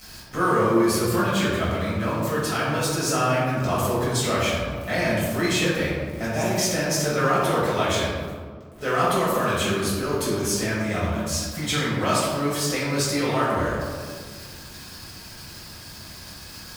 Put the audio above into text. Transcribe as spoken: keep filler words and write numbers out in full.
Burrow is the furniture company known for timeless design and thoughtful construction, and free shipping, and that extends to their outdoor collection. Their outdoor furniture is built to withstand the elements, featuring rust-proof stainless steel hardware,